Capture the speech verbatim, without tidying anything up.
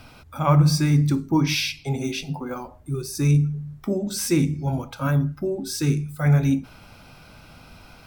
How to say to push in Haitian Creole? You will say pousser one more time. Pousser. Finally,